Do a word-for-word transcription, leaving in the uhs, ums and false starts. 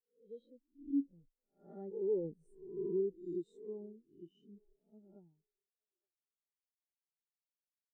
vicious people, like wolves, would destroy the sheep of God.